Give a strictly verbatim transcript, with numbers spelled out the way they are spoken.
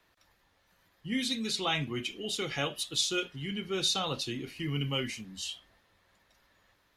Using this language also helps assert the universality of human emotions.